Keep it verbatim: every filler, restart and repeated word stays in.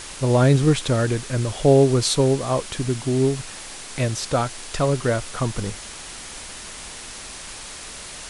The lines were started, and the whole was sold out to the Gould and Stock Telegraph Company.